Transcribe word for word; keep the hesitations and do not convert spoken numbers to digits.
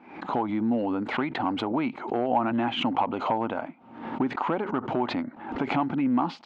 call you more than three times a week or on a national public holiday. With credit reporting, the company must